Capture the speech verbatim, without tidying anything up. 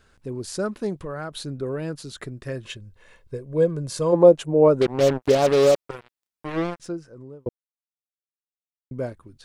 There was something perhaps in Dorance's contention that women so much more than men gather up their experiences and live backwards.